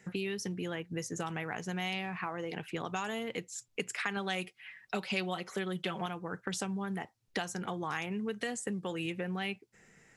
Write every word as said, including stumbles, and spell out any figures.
interviews and be like, this is on my resume. How are they going to feel about it? It's, it's kind of like, okay, well, I clearly don't want to work for someone that doesn't align with this and believe in like